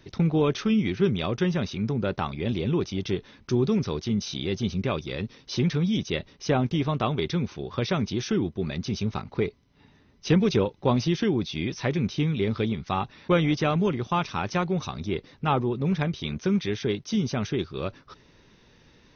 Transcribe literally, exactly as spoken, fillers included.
通过春雨润苗专项行动的党员联络机制，主动走进企业进行调研，形成意见，向地方党委政府和上级税务部门进行反馈。前不久，广西税务局、财政厅联合印发《关于将茉莉花茶加工行业纳入农产品增值税进项税额